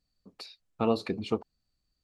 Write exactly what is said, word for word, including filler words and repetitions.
خلاص كده، شكرا.